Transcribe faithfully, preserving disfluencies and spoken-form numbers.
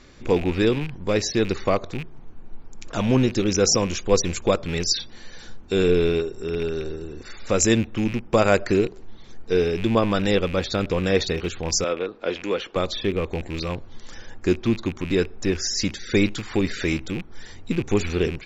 para o governo vai ser, de facto, a monitorização dos próximos quatro meses, uh, uh, fazendo tudo para que, uh, de uma maneira bastante honesta e responsável, as duas partes cheguem à conclusão que tudo que podia ter sido feito foi feito, e depois veremos.